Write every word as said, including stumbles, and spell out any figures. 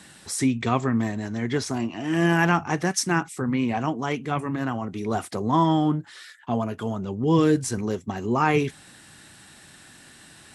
see government and they're just like, eh, I don't, I, that's not for me. I don't like government. I want to be left alone. I want to go in the woods and live my life.